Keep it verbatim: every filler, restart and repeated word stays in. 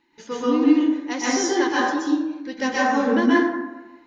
Formule, un seul parti peut avoir le même